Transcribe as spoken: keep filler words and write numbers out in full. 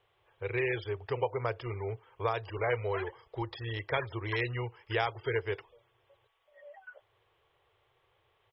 rezve kutongwa kwematunhu vaJuly Moyo kuti kanzuru yenyu yakuferefetwa?